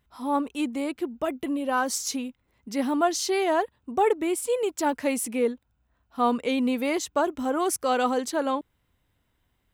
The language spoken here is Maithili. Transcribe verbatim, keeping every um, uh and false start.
हम ई देखि बड्ड निराश छी जे हमर शेयर बड़ बेसी नीचाँ खसि गेल। हम एहि निवेश पर भरोस कऽ रहल छलहुँ।